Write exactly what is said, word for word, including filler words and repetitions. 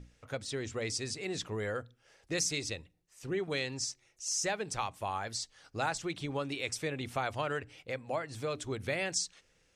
Cup Series races in his career. This season, three wins, seven top fives. Last week, he won the Xfinity five hundred at Martinsville to advance